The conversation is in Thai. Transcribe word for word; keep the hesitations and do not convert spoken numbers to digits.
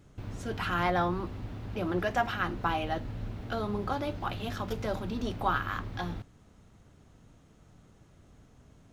สุดท้ายแล้วเดี๋ยวมันก็จะผ่านไปแล้วเออมึงก็ได้ปล่อยให้เขาไปเจอคนที่ดีกว่าเออ